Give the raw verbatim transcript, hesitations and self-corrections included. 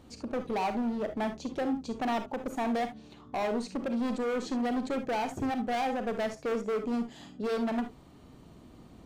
इसके ऊपर खिला दूंगी अपना चिकन जितना आपको पसंद है। और उसके ऊपर ये जो शिमला मिर्च और प्याज थी ना, बड़ा जबरदस्त टेस्ट देती हैं। ये नमक